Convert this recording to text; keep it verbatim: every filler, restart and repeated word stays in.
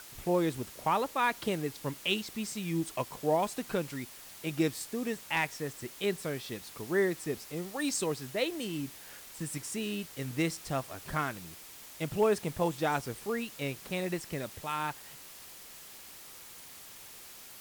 employers with qualified candidates from H B C Us across the country and give students access to internships, career tips, and resources they need to succeed in this tough economy. Employers can post jobs for free, and candidates can apply